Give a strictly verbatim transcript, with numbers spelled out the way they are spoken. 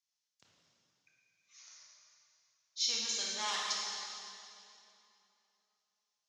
She was a gnat.